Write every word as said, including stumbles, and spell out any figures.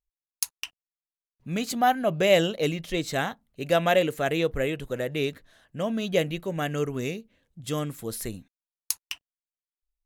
Mich mar Nobel e Literature higa mar eluf ariyo prariyo kod adek nomi jandiko ma Norway, John Fosse.